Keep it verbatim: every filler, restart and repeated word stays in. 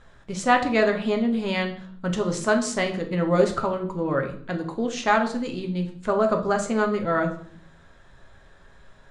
They sat together hand in hand until the sun sank in a rose-colored glory, and the cool shadows of the evening fell like a blessing on the earth.